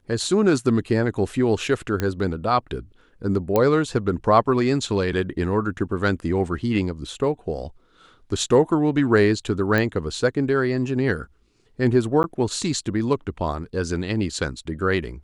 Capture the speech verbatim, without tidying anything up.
As soon as the mechanical fuel shifter has been adopted and the boilers have been properly insulated in order to prevent the overheating of the stoke hole, the stoker will be raised to the rank of a secondary engineer, and his work will cease to be looked upon as in any sense degrading.